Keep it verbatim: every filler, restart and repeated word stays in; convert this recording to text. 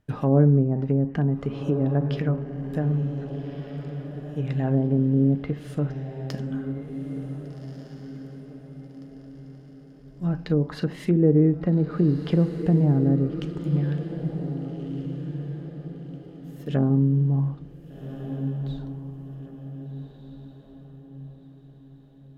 Du har medvetandet i hela kroppen, hela vägen ner till fötterna. Och att du också fyller ut energikroppen i alla riktningar. Framåt.